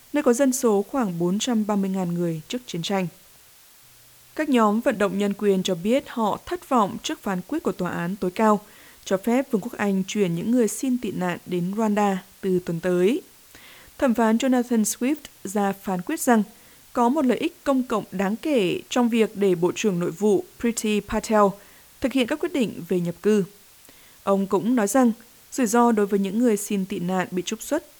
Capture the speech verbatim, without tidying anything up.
nơi có dân số khoảng bốn trăm ba mươi nghìn người trước chiến tranh. Các nhóm vận động nhân quyền cho biết họ thất vọng trước phán quyết của Tòa án tối cao, cho phép Vương quốc Anh chuyển những người xin tị nạn đến Rwanda từ tuần tới. Thẩm phán Jonathan Swift ra phán quyết rằng có một lợi ích công cộng đáng kể trong việc để Bộ trưởng Nội vụ Priti Patel thực hiện các quyết định về nhập cư. Ông cũng nói rằng rủi ro đối với những người xin tị nạn bị trục xuất